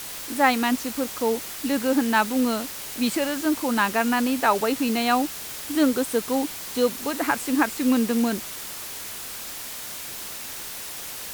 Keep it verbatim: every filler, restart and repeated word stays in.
जाय मानसिफोरखौ लोगो होन्ना बुङो, बिसोरो जोंखौ नागारनानै दावबायहैनायाव जों गोसोखौ जोबोद हारसिं हारसिं मोनदोंमोन।